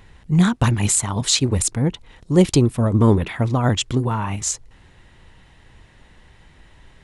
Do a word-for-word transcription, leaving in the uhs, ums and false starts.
"Not by myself," she whispered, lifting for a moment her large blue eyes.